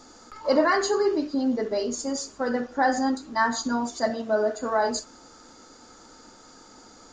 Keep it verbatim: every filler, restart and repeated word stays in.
It eventually became the basis for the present National Semi-Militarized